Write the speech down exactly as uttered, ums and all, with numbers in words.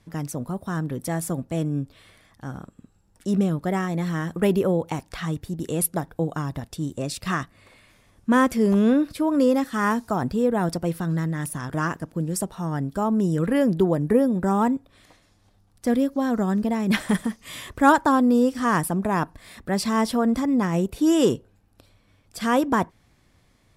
การส่งข้อความหรือจะส่งเป็นอีเมลก็ได้นะคะ radio at thaipbs dot or dot th ค่ะมาถึงช่วงนี้นะคะก่อนที่เราจะไปฟังนานาสาระกับคุณยศพรก็มีเรื่องด่วนเรื่องร้อนจะเรียกว่าร้อนก็ได้นะเพราะตอนนี้ค่ะสำหรับประชาชนท่านไหนที่ใช้บัตร